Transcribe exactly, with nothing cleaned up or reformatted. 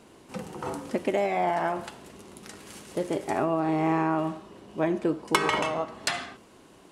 Check it out. Check it out. Wow. Going to cool.